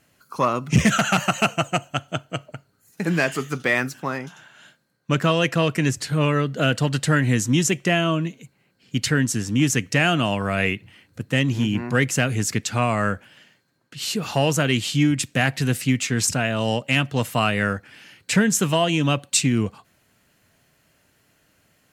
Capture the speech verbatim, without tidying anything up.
club. And that's what the band's playing. Macaulay Culkin is told, uh, told to turn his music down. He turns his music down all right, but then he mm-hmm. breaks out his guitar, hauls out a huge Back to the Future style amplifier, turns the volume up to